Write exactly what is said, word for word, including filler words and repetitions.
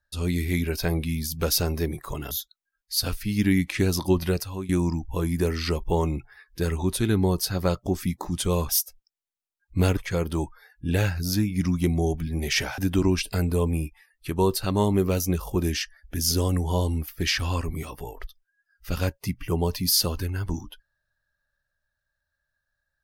های حیرت انگیز بسنده می کند. سفیر یکی از قدرت‌های اروپایی در ژاپن در هتل ما توقفی کوتاه است. مرد کرد و لحظه ای روی مبل نشست. درشت اندامی که با تمام وزن خودش به زانوهام فشار می آورد. فقط دیپلماتی ساده نبود.